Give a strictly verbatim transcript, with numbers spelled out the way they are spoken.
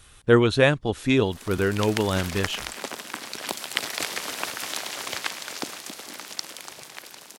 There was ample field for their noble ambition.